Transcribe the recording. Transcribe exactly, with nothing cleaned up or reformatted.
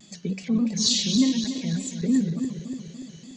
Entwicklung des Schienenverkehrs Binnenlufts.